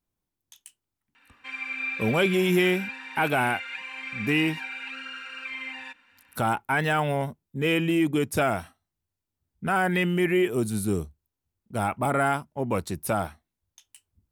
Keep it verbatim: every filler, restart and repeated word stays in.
O nweghị ihe a ga-dị ka anyanwụ n'eluigwe taa, naanị mmiri ozuzo ga-akpara ụbọchị taa.